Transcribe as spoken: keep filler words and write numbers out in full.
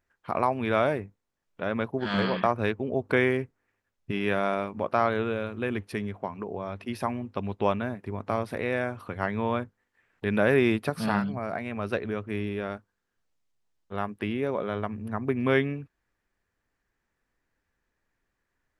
Hạ Long gì đấy. Đấy mấy khu vực đấy bọn À, tao thấy cũng ok. Thì à, bọn tao lên lên lịch trình khoảng độ à, thi xong tầm một tuần ấy thì bọn tao sẽ khởi hành thôi. Đến đấy thì chắc sáng à, mà anh em mà dậy được thì à, làm tí gọi là làm ngắm bình minh.